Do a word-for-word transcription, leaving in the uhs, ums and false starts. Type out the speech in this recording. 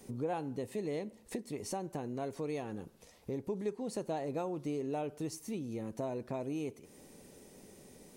Grand Defilé fit-Triq Sant'Anna l-Furjana. Il-pubbliku seta' igawdi l-artistrija tal-karrijiet